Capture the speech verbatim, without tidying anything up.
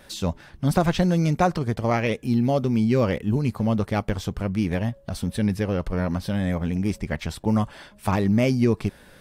Non sta facendo nient'altro che trovare il modo migliore, l'unico modo che ha per sopravvivere, l'assunzione zero della programmazione neurolinguistica, ciascuno fa il meglio che